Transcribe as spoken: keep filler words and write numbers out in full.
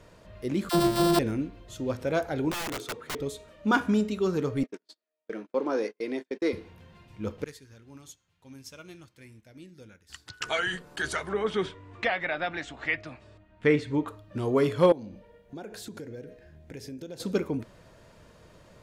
El hijo de John Lennon subastará algunos de los objetos más míticos de los Beatles, pero en forma de N F T. Los precios de algunos comenzarán en los treinta mil dólares. ¡Ay, qué sabrosos! ¡Qué agradable sujeto! Facebook No Way Home. Mark Zuckerberg presentó la supercomputadora